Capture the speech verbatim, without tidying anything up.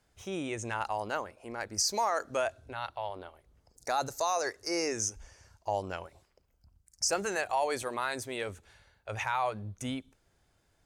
He is not all-knowing. He might be smart, but not all-knowing. God the Father is all-knowing. Something that always reminds me of, of how deep